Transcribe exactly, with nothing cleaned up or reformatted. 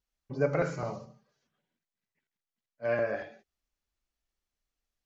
de depressão. É,